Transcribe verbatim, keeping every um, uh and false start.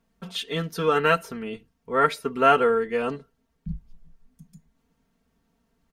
Much into anatomy. Where's the bladder again?